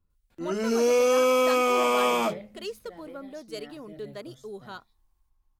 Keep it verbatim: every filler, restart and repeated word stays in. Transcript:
క్రీస్తు పూర్వంలో జరిగి ఉంటుందని ఊహ.